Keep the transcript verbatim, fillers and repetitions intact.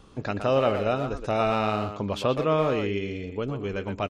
Encantado, la verdad, de estar con vosotros y, bueno, de compartir